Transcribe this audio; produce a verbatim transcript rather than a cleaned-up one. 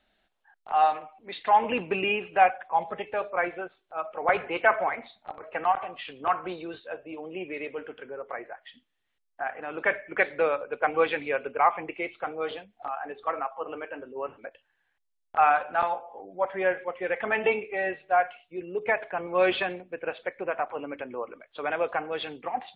Um, we strongly believe that competitor prices uh, provide data points, uh, but cannot and should not be used as the only variable to trigger a price action. Uh, you know, look at look at the the conversion here. The graph indicates conversion, uh, and it's got an upper limit and a lower limit. Uh, now, what we are what we are recommending is that you look at conversion with respect to that upper limit and lower limit. So whenever conversion drops